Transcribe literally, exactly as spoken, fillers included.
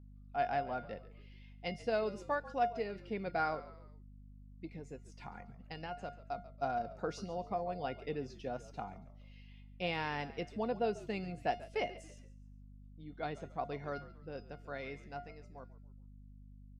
I, I loved it. And so the Spark Collective came about because it's time. And that's a, a, a personal calling, like it is just time. And it's one of those things that fits. You guys have probably heard the, the phrase, nothing is more